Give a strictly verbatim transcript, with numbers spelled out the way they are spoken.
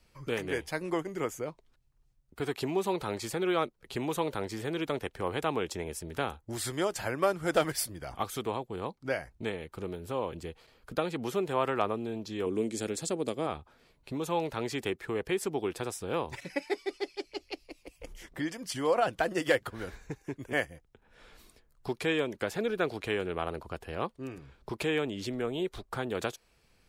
근데 작은 걸 흔들었어요? 그래서 김무성 당시 새누리당, 김무성 당시 새누리당 대표와 회담을 진행했습니다. 웃으며 잘만 회담했습니다. 악수도 하고요. 네. 네, 그러면서 이제 그 당시 무슨 대화를 나눴는지 언론 기사를 찾아보다가 김무성 당시 대표의 페이스북을 찾았어요. 글 좀 지워라. 딴 얘기 할 거면. 네. 국회의원, 그러니까 새누리당 국회의원을 말하는 것 같아요. 음. 국회의원 이십 명이 북한 여자